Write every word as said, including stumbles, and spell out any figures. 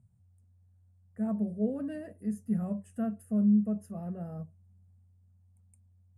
Gaborone ist die Hauptstadt von Botswana.